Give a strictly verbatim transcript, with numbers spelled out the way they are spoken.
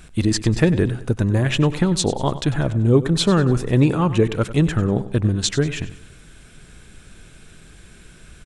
It is contended that the National Council ought to have no concern with any object of internal administration.